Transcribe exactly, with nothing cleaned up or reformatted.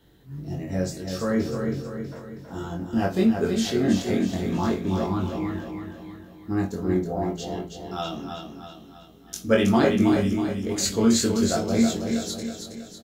and it has the trailer. Um, and I think the Sharon Tate thing might be on here. I'm gonna have to rewatch it. Um, but it might be exclusive to that laser disc.